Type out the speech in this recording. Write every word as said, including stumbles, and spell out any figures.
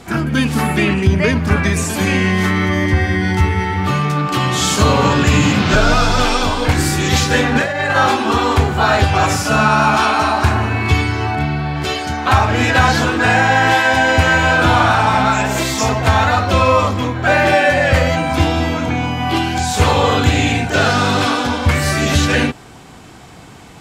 Dentro de mim, dentro de si. Solidão, se estender a mão vai passar. Abrir as janelas, soltar a dor do peito. Solidão, se estender.